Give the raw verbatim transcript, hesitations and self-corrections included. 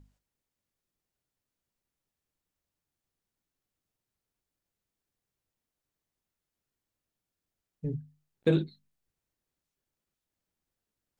في ال-